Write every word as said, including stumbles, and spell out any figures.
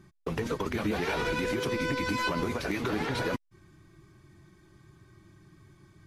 Contento porque había llegado el dieciocho, tiki tiki tiki, cuando iba saliendo de mi casa ya